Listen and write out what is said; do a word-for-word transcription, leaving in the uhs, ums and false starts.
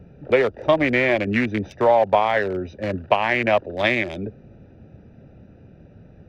They are coming in and using straw buyers and buying up land